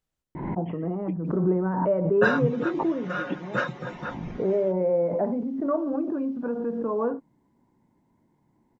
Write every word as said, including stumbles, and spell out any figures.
Ponto, né? O problema é dele, ele que cuida, né? É, a gente ensinou muito isso para as pessoas